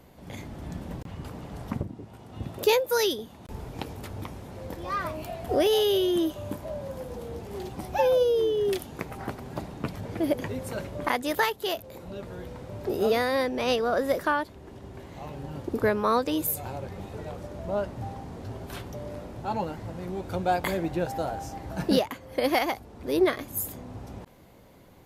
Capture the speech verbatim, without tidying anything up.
Kinsley! Yeah. Wee! Wee! Pizza. How'd you like it? Delivery. Yummy. What was it called? I don't know. Grimaldi's? But, I don't know. I mean, we'll come back maybe just us. Yeah. Be nice.